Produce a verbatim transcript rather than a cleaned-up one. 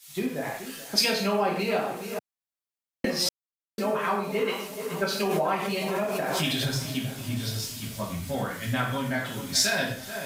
do that. Because he has no idea. He doesn't know how he did it. He doesn't know why he ended up that. He just has to keep he just has to keep plugging forward. And now going back to what you said,